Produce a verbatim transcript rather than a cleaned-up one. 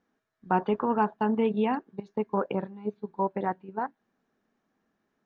Bateko gaztandegia, besteko ernaizu kooperatiba?